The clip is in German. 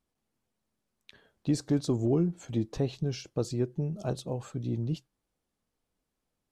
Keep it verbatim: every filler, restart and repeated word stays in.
Dies gilt sowohl für die technisch basierten als auch für die nicht